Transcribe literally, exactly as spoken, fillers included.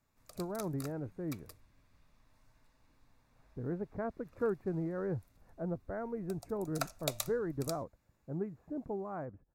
surrounding Anastasia. There is a Catholic church in the area, and the families and children are very devout and lead simple lives